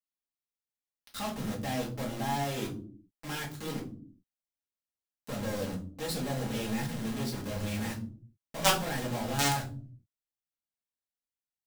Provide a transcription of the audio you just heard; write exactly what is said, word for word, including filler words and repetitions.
เข้าถึงหัวใจคนได้มากขึ้นกว่าเดิมด้วยส่วนตัวผมเองนะด้วยส่วนตัวเองนะเพราะบางคนอาจจะบอกว่า